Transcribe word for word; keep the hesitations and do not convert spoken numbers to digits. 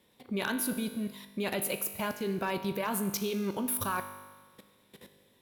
mir anzubieten, mir als Expertin bei diversen Themen und Fragen